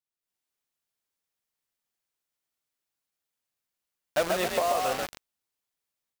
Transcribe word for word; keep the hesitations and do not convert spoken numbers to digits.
Heavenly Father,